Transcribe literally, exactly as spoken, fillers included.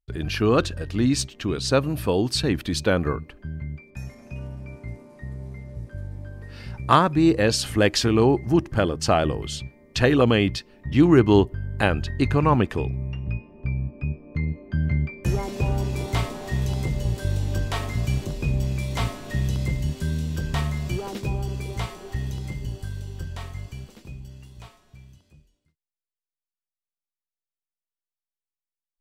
insured at least to a seven-fold safety standard. A B S Flexilo wood pellet silos, tailor-made, durable and economical.